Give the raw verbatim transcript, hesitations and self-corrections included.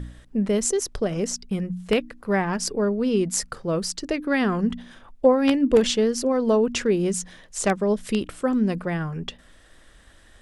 This is placed in thick grass or weeds close to the ground or in bushes or low trees several feet from the ground.